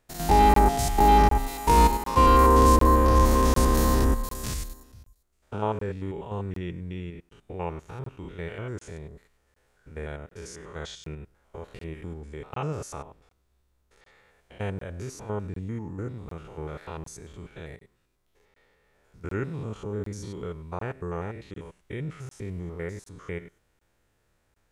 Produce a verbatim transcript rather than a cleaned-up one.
Are you only need one thing to do everything? There is a question, okay, do the other stuff? And at this point, you inventory comes into play. The inventory gives you a wide variety of interesting ways to create